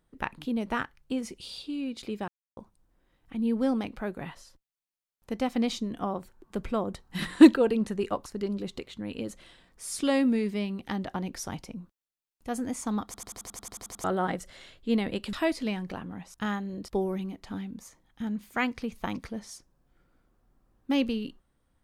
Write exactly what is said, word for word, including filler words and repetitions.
back, you know, that is hugely valuable, and you will make progress. The definition of the plod, according to the Oxford English Dictionary, is slow-moving and unexciting. Doesn't this sum up our lives? You know, it can be totally unglamorous and boring at times, and frankly thankless. Maybe